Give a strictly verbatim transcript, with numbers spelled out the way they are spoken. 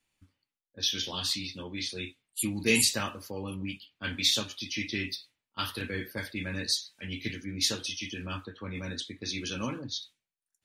this was last season obviously, he will then start the following week and be substituted after about fifty minutes, and you could have really substituted him after twenty minutes because he was anonymous.